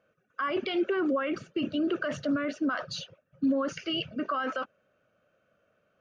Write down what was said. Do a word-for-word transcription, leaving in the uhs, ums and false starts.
I tend to avoid speaking to customers much, mostly because of